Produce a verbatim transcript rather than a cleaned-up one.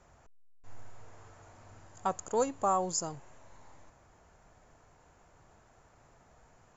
открой пауза